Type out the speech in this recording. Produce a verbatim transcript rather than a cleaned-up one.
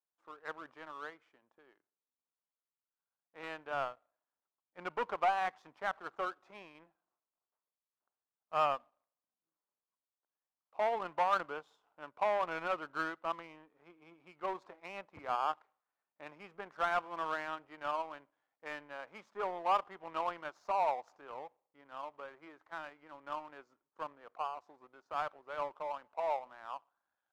for every generation too. And uh, in the book of Acts, in chapter thirteen, uh, Paul and Barnabas, and Paul and another group, I mean, he, he goes to Antioch, and he's been traveling around, you know, and, and uh, he's still, a lot of people know him as Saul still, you know, but he is kind of, you know, known as, from the apostles, the disciples, they all call him Paul now.